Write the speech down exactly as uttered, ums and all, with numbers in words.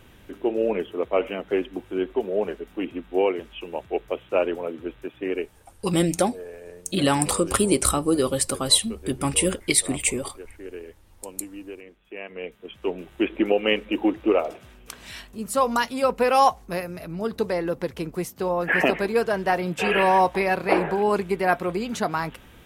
del comune, sulla pagina Facebook del comune, per cui chi vuole insomma può passare una di queste sere. Au même temps, il a entrepris des travaux de restauration, de peinture et sculpture. Condividere insieme questo, questi momenti culturali. Insomma, io però, è molto bello perché in questo, in questo periodo andare in giro per i borghi della provincia, ma anche